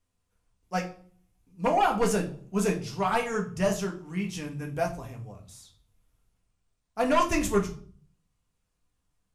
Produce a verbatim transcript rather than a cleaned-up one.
Like, Moab was a, was a drier desert region than Bethlehem was. I know things were